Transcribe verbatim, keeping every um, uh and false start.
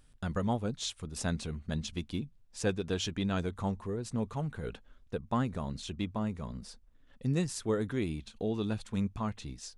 Abramovich, for the Center Mensheviki, said that there should be neither conquerors nor conquered, that bygones should be bygones. In this were agreed all the left-wing parties.